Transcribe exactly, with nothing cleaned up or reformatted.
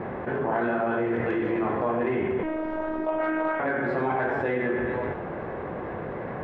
وعلى آله الطيبين الطاهرين. أحب سماحة السيد